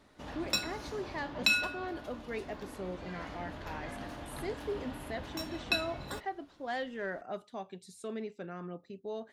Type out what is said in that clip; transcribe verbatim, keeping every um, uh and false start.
We actually have a ton of great episodes in our archives. Since the inception of the show, I've had the pleasure of talking to so many phenomenal people,